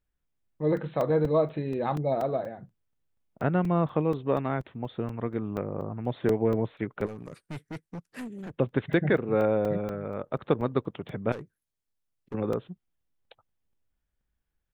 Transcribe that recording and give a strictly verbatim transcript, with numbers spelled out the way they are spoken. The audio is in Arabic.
بقول لك السعودية دلوقتي عاملة قلق يعني. انا ما خلاص بقى، انا قاعد في مصر، انا راجل، انا مصري وابويا مصري والكلام ده. طب تفتكر آه، اكتر مادة كنت بتحبها ايه في المدرسة؟